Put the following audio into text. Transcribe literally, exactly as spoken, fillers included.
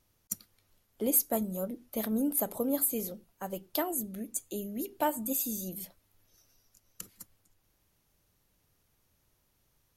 L'Espagnol termine sa première saison avec quinze buts et huit passes décisives.